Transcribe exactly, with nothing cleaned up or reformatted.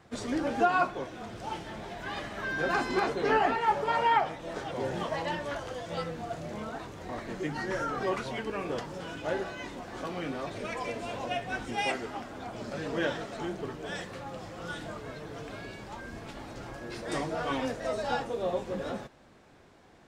No, just leave it on the right somewhere in the house. You find it. Oh yeah, please put it. No, no.